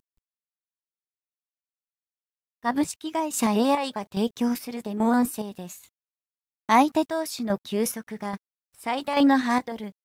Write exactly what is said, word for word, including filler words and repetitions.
株式会社 エーアイ が提供するデモ音声です。相手投手の球速が最大のハードル。